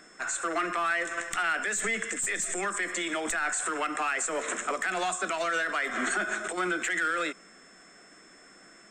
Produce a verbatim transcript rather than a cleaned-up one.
For one pie. Uh, this week it's, it's four fifty, no tax for one pie. So I kind of lost a dollar there by pulling the trigger early.